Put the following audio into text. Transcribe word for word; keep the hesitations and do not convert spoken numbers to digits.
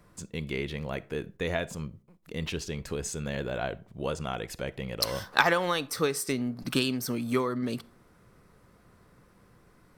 engaging. Like the, they had some interesting twists in there that I was not expecting at all. I don't like twists in games where you're making